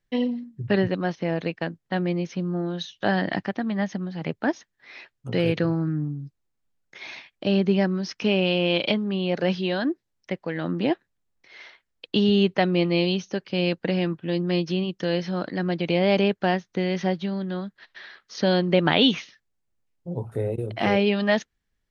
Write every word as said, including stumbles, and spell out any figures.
pero es demasiado rica. También hicimos, ah, acá también hacemos arepas, Ok, pero mm, eh, digamos que en mi región de Colombia, y también he visto que, por ejemplo, en Medellín y todo eso, la mayoría de arepas de desayuno son de maíz. ok, ok. Hay unas